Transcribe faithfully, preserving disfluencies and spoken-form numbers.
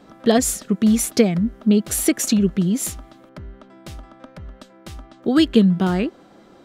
plus rupees ten makes sixty rupees. We can buy